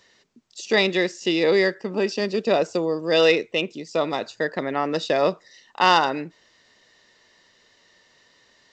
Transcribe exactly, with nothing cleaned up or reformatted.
strangers to you. You're a complete stranger to us. So we're really, thank you so much for coming on the show. Um,